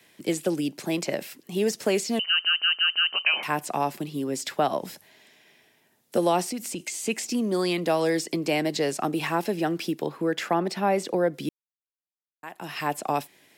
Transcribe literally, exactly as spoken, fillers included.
is the lead plaintiff. He was placed in a hats off when he was twelve. The lawsuit seeks sixty million dollars in damages on behalf of young people who were traumatized or abused at a hats off.